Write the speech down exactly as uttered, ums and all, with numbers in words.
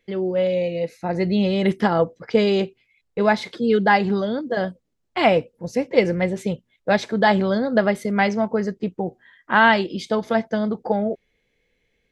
é, fazer dinheiro e tal, porque eu acho que o da Irlanda, é, com certeza, mas assim, eu acho que o da Irlanda vai ser mais uma coisa tipo, ai, estou flertando com.